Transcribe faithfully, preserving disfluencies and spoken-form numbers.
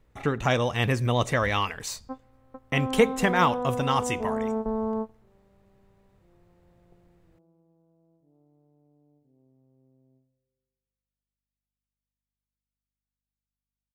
doctorate title and his military honors, and kicked him out of the Nazi Party.